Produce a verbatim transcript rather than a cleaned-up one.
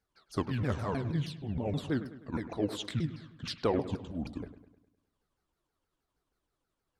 Sabine Harms und Manfred Rakowski gestaltet wurde.